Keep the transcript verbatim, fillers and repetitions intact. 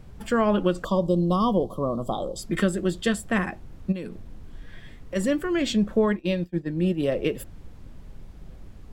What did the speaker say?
After all, it was called the novel coronavirus because it was just that, new. As information poured in through the media, it